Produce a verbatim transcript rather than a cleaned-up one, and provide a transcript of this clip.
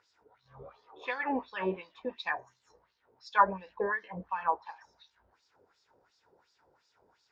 Sheridan played in two Tests, starting the third and final Test.